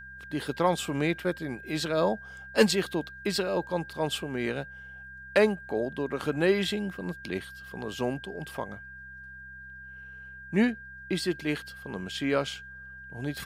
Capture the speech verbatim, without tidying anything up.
die getransformeerd werd in Israël en zich tot Israël kan transformeren, enkel door de genezing van het licht van de zon te ontvangen. Nu is dit licht van de Messias nog niet